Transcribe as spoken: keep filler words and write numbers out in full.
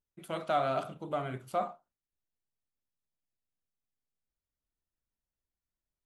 اتفرجت على اخر كوبا امريكا صح؟